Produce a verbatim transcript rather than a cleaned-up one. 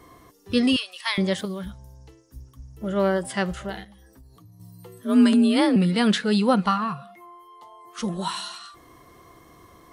宾利，你看人家收多少？我说猜不出来。他说每年每辆车一万八。我说哇。